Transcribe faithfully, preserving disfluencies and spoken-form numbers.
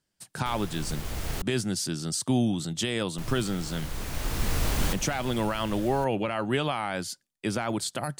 colleges and businesses and schools and jails and prisons and, and traveling around the world, what I realized is I would start to